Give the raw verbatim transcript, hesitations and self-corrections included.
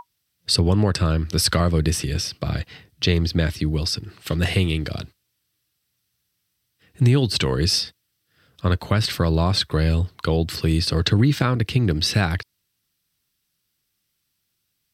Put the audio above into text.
So one more time, The Scar of Odysseus by James Matthew Wilson from The Hanging God. In the old stories, on a quest for a lost grail, gold fleece, or to refound a kingdom sacked,